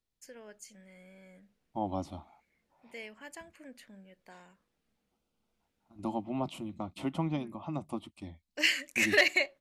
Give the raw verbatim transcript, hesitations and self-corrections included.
스러워지는 어, 맞아. 내 화장품 종류다. 너가 못 맞추니까 결정적인 거 하나 더 줄게. 이게 그래.